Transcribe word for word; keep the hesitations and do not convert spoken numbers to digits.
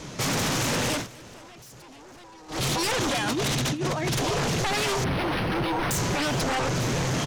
Hear them? You are hearing spiritual